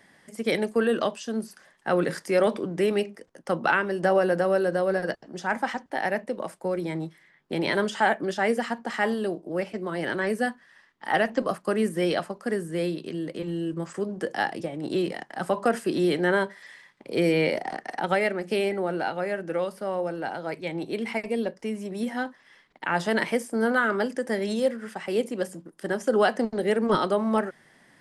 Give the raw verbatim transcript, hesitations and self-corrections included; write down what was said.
تحسّي كأن كل الoptions أو الاختيارات قدّامِك، طَب أعمل ده والّا ده والّا ده والّا ده، مش عارفة حتى أرتّب أفكاري، يعني يعني أنا مش ح مش عايزة حتى حل واحد معيّن، أنا عايزة أرتّب أفكاري إزاي، أفكّر إزاي، ال المفروض أ يعني إيه، أفكّر في إيه، إن أنا آآ أغيّر مكان والّا أغيّر دراسة والّا أغ يعني إيه الحاجة اللي أبتدي بيها عشان أحس إن أنا عملت تغيير في حياتي، بس في نفس الوقت من غير ما أدمّر